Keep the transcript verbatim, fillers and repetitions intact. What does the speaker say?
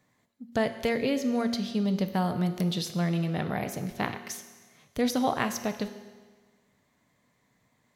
But there is more to human development than just learning and memorizing facts. There's the whole aspect of